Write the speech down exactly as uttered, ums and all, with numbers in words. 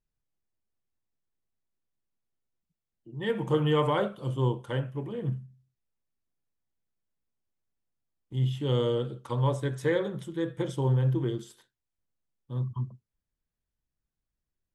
Nee, wir können ja weit, also kein Problem. Ich äh, kann was erzählen zu der Person, wenn du willst. Dann-